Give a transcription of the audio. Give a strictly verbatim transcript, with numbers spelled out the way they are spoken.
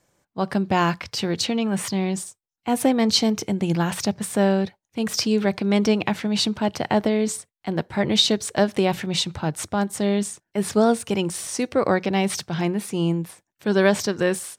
Welcome back to returning listeners. As I mentioned in the last episode, thanks to you recommending Affirmation Pod to others and the partnerships of the Affirmation Pod sponsors, as well as getting super organized behind the scenes, for the rest of this